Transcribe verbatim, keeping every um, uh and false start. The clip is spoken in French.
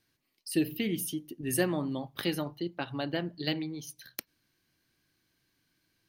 se félicite des amendements présentés par Madame la ministre.